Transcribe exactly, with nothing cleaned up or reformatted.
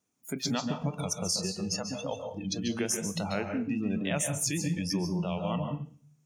völlig nach dem Podcast passiert. Und ich habe mich auch mit Interviewgästen unterhalten, die so in den ersten zehn Episoden da waren.